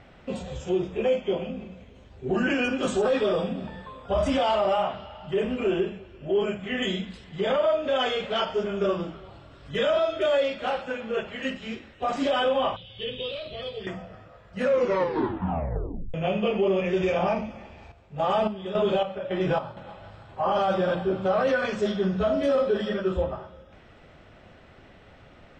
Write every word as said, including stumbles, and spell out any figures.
கிடைக்கும் உள்ளிருந்து சுடைவரும் பசியாரா என்று ஒரு கிளி இரவங்காயை காத்து நின்றது. இரவங்காயை காத்திருந்த கிளிக்கு பசியாருமா என்பதுதான் பழமொழி. இரவு நண்பர் ஒருவன் எழுதுகிறான், நான் இரவு காத்த கிளிதான், ஆனால் எனக்கு தலையணை செய்யும் தன்னிடம் தெரியும் என்று சொன்னான்.